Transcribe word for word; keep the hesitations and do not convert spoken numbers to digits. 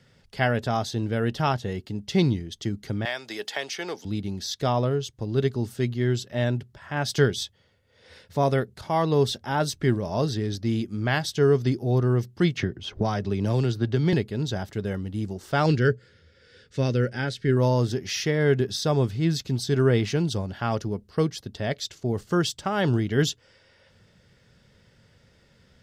Caritas in Veritate continues to command the attention of leading scholars, political figures, and pastors. Father Carlos Azpiroz is the master of the Order of Preachers, widely known as the Dominicans after their medieval founder. Father Azpiroz shared some of his considerations on how to approach the text for first-time readers.